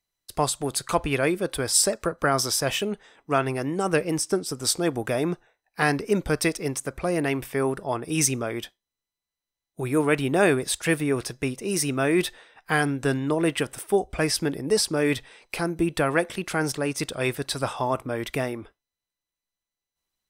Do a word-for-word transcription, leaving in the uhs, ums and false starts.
It's possible to copy it over to a separate browser session running another instance of the Snowball game and input it into the player name field on easy mode. We already know it's trivial to beat easy mode, and the knowledge of the fort placement in this mode can be directly translated over to the hard mode game.